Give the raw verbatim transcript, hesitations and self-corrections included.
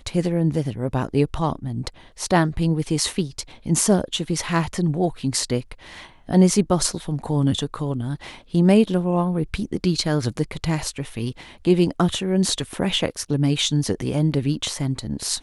hither and thither about the apartment, stamping with his feet in search of his hat and walking-stick, and as he bustled from corner to corner, he made Laurent repeat the details of the catastrophe, giving utterance to fresh exclamations at the end of each sentence.